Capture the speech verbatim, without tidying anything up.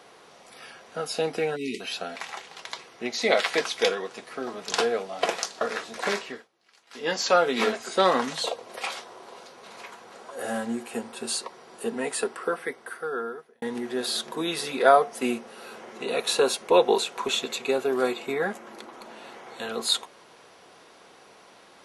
Now, same thing on the other side. You can see how it fits better with the curve of the rail line. Right, you take your the inside of your thumbs, and you can just, it makes a perfect curve, and you just squeegee out the the excess bubbles. You push it together right here, and it'll squeeze.